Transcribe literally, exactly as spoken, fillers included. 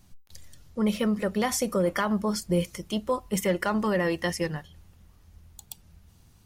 Un ejemplo clásico de campos de este tipo es el campo gravitacional.